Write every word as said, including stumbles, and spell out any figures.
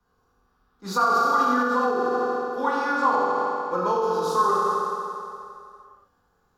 He says, I was forty years old, forty years old, when Moses, the servant